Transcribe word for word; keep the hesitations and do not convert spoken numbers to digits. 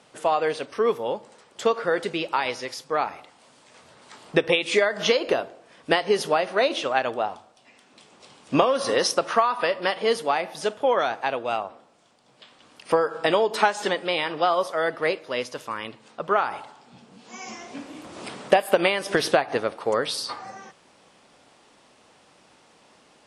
father's approval, took her to be Isaac's bride. The patriarch Jacob met his wife Rachel at a well. Moses, the prophet, met his wife Zipporah at a well. For an Old Testament man, wells are a great place to find a bride. That's the man's perspective, of course.